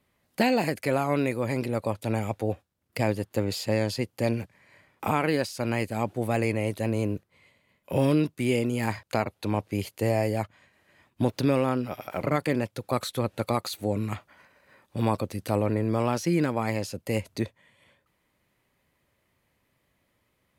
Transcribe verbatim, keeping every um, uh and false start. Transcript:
Tällä hetkellä on niin kuin henkilökohtainen apu käytettävissä ja sitten arjessa näitä apuvälineitä niin on pieniä tarttumapihtejä, ja, mutta me ollaan rakennettu kaksituhattakaksi vuonna omakotitalo, niin me ollaan siinä vaiheessa tehty